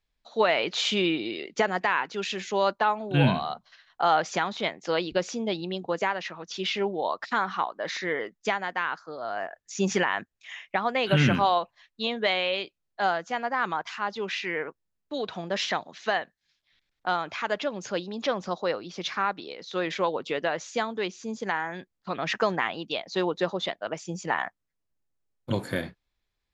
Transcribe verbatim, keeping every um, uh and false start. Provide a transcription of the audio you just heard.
会去加拿大，就是说当我、嗯、呃想选择一个新的移民国家的时候，其实我看好的是加拿大和新西兰。然后那个时候、嗯、因为呃加拿大嘛，它就是不同的省份嗯、呃，它的政策移民政策会有一些差别，所以说我觉得相对新西兰可能是更难一点，所以我最后选择了新西兰。 OK，